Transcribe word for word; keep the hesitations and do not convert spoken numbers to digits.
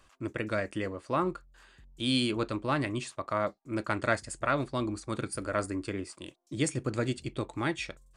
напрягает левый фланг, и в этом плане они сейчас пока на контрасте с правым флангом смотрятся гораздо интереснее. Если подводить итог матча,